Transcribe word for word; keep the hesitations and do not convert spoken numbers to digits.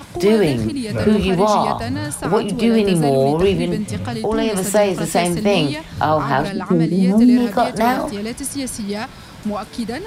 doing, who you are, what you do anymore, or even all I ever say is the same thing. Oh, how's the kingdom you got now?